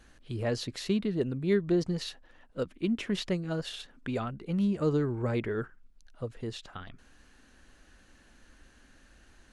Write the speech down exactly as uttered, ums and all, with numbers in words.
He has succeeded in the mere business of interesting us beyond any other writer of his time.